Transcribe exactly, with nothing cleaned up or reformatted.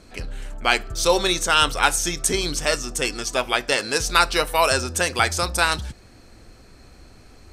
Like, so many times I see teams hesitating and stuff like that, and it's not your fault as a tank. Like, sometimes